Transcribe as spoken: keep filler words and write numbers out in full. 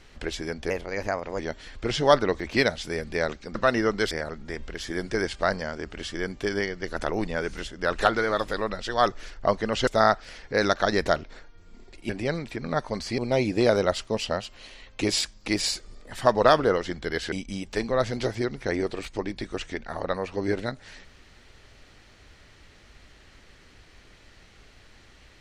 presidente Rodríguez Argüello, pero es igual de lo que quieras, de, de, de, de donde sea, de presidente de España, de presidente de, de Cataluña, de, de alcalde de Barcelona, es igual, aunque no se está en la calle tal. Y tiene una conciencia, una idea de las cosas que es que es favorable a los intereses. Y, y tengo la sensación que hay otros políticos que ahora nos gobiernan